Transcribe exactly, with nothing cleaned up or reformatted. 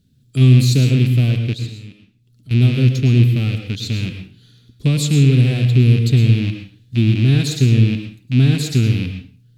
owned seventy-five percent, another twenty-five percent. Plus we would have had to obtain the mastering, mastering